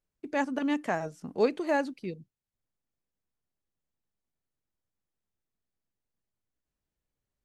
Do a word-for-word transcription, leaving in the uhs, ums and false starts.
E perto da minha casa. Oito reais o quilo.